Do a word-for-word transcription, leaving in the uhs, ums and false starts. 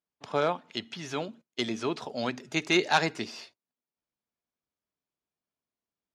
L'empereur et Pison et les autres ont été arrêtés.